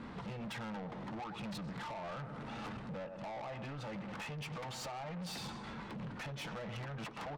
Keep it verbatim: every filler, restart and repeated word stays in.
internal workings of the car, but all I do is I pinch both sides, pinch it right here, and just pull